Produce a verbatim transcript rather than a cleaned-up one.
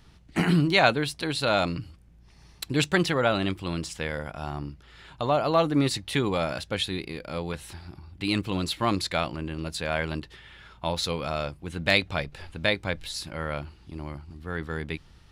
yeah, there's there's um, there's Prince of Rhode Island influence there. Um, a lot a lot of the music too, uh, especially uh, with the influence from Scotland and let's say Ireland. Also uh, with the bagpipe, the bagpipes are uh, you know a very very big